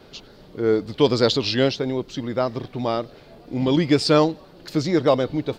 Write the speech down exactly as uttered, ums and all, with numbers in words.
de todas estas regiões tenham a possibilidade de retomar uma ligação que fazia realmente muita